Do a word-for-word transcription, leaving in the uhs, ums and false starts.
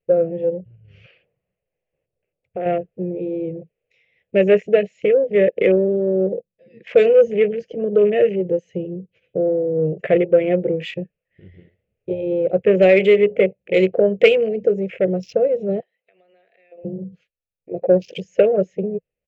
da Ângela. Ah, e... Mas esse da Silvia, eu... foi um dos livros que mudou minha vida, assim, o Caliban e a Bruxa. Uhum. E apesar de ele ter... Ele contém muitas informações, né? É uma, é um, uma construção, assim,